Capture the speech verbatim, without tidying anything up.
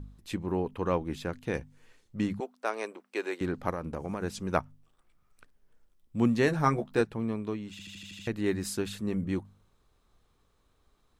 집으로 돌아오기 시작해 미국 땅에 눕게 되길 바란다고 말했습니다. 문재인 한국 대통령도 이 헤디 해리스 신임 미국